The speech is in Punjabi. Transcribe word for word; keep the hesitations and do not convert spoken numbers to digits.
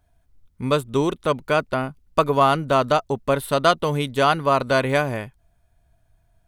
ਮਜ਼ਦੂਰ ਤਬਕਾ ਤਾਂ ਭਗਵਾਨ ਦਾਦਾ ਉਪਰ ਸਦਾ ਤੋਂ ਹੀ ਜਾਨ ਵਾਰਦਾ ਰਿਹਾ ਹੈ.